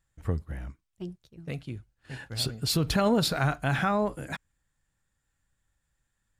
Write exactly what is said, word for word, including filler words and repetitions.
program. Thank you. Thank you. Thank you for having so, us. So tell us uh, how